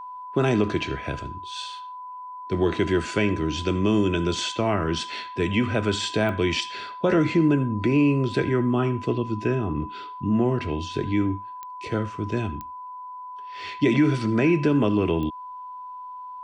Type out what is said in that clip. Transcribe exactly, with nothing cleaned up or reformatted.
When I look at your heavens, the work of your fingers, the moon and the stars that you have established, what are human beings that you're mindful of them, mortals that you care for them? Yet you have made them a little